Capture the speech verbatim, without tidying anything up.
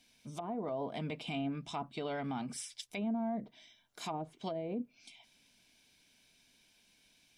viral and became popular amongst fan art, cosplay,